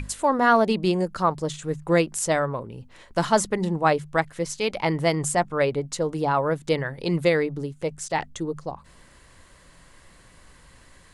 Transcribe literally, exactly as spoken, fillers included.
This formality being accomplished with great ceremony, the husband and wife breakfasted and then separated till the hour of dinner, invariably fixed at two o'clock.